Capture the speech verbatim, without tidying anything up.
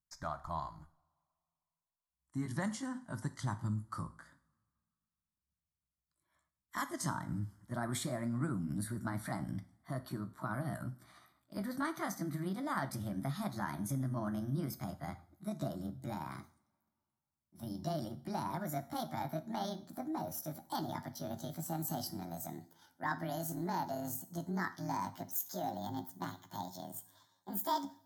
dot com. The Adventure of the Clapham Cook. At the time that I was sharing rooms with my friend Hercule Poirot, it was my custom to read aloud to him the headlines in the morning newspaper, the Daily Blair. The Daily Blair was a paper that made the most of any opportunity for sensationalism. Robberies and murders did not lurk obscurely in its back pages. Instead,